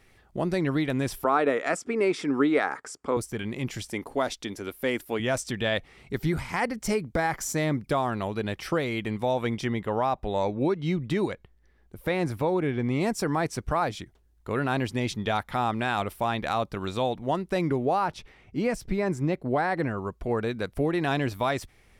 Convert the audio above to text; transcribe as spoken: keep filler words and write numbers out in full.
One thing to read on this Friday, S B Nation Reacts posted an interesting question to the faithful yesterday. If you had to take back Sam Darnold in a trade involving Jimmy Garoppolo, would you do it? The fans voted, and the answer might surprise you. Go to Niners Nation dot com now to find out the result. One thing to watch, E S P N's Nick Wagoner reported that 49ers vice